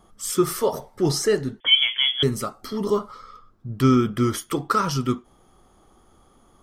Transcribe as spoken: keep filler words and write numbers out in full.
Ce fort possède des à poudre de, de stockage de